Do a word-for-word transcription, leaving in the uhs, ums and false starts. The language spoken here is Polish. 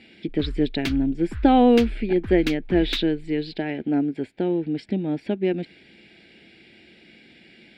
I też zjeżdżają nam ze stołów, jedzenie też zjeżdża nam ze stołów, myślimy o sobie, myślimy